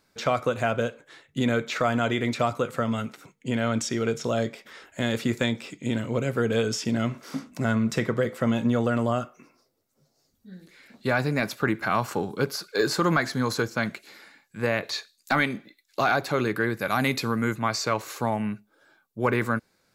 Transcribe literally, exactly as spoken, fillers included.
chocolate habit, you know, try not eating chocolate for a month, you know, and see what it's like. And if you think, you know, whatever it is, you know, um, take a break from it and you'll learn a lot. Yeah, I think that's pretty powerful. It's It sort of makes me also think that, I mean, I, I totally agree with that. I need to remove myself from whatever